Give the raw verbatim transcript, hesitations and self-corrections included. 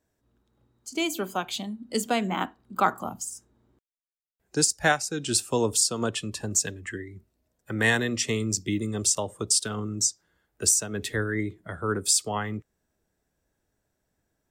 Today's reflection is by Matt Garkloves. This passage is full of so much intense imagery. A man in chains beating himself with stones, the cemetery, a herd of swine.